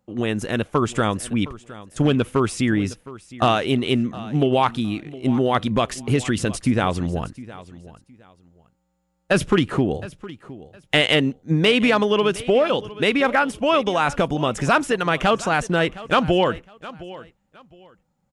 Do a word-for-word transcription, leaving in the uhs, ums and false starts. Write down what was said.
wins and a first round sweep to win the first series uh, in in Milwaukee in Milwaukee Bucks history since two thousand one. That's pretty cool. That's pretty cool. And, and maybe I'm a little bit spoiled. Maybe I've gotten spoiled the last couple of months because I'm sitting on my couch last night and I'm bored. I'm bored. I'm bored.